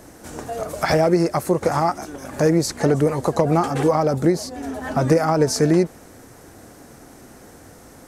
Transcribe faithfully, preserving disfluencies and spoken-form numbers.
waxyaabihii afurka ahaa qaybihiisa kala duwan oo ka koobnaa hadduu ahaa la bariis haddii ahaa la saliid